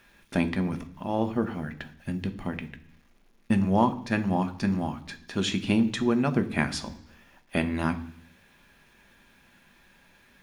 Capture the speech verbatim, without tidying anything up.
thanked him with all her heart, and departed, and walked and walked and walked till she came to another castle, and knocked